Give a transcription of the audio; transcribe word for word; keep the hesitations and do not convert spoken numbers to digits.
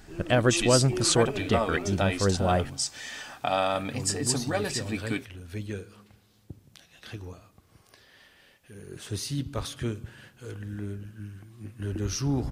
But Everts wasn't the sort to dicker even for his life. Um, it's, it's a relatively good... Ceci parce que le, le, le jour